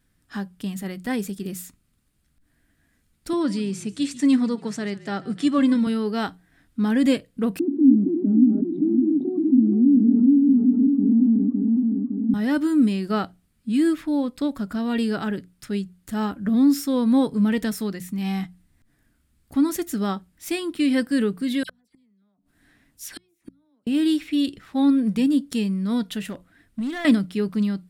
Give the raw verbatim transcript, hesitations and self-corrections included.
発見された遺跡です。当時石室に施された浮き彫りの模様がまるでロケットマヤ文明が ユーフォー と関わりがあるといった論争も生まれたそうですね。この説はせんきゅうひゃくろくじゅうはちねんのスイスのエーリフィ・フォン・デニケンの著書未来の記憶によって